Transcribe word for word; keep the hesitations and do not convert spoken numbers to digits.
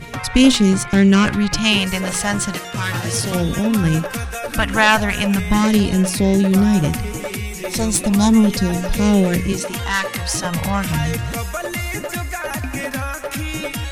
Species are not retained in the sensitive part of the soul only, but rather in the body and soul united, since the memorative power is the act of some organ.